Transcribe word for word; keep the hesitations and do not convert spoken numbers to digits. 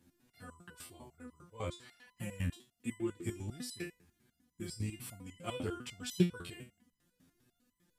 flow, whatever it was, and it would elicit this need from the other to reciprocate.